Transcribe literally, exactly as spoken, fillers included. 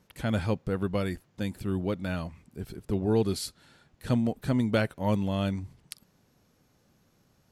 kind of help everybody think through what now. If if the world is come coming back online,